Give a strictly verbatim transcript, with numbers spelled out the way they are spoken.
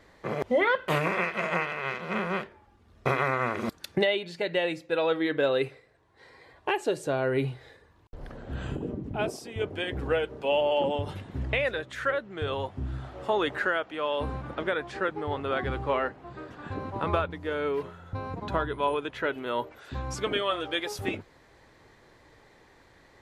Now you just got daddy spit all over your belly. I'm so sorry. I see a big red ball. And a treadmill. Holy crap, y'all. I've got a treadmill in the back of the car. I'm about to go target ball with a treadmill. It's gonna be one of the biggest feats.